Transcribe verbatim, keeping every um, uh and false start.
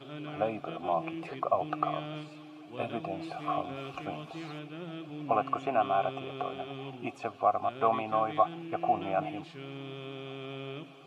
Labour market outcomes, evidence from dreams. Oletko sinä määrätietoinen, itsevarma, dominoiva ja kunnianhimoinen?